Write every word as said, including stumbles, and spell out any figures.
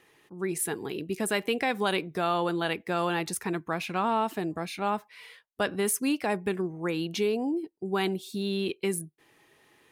recently because I think I've let it go and let it go and I just kind of brush it off and brush it off. But this week I've been raging when he is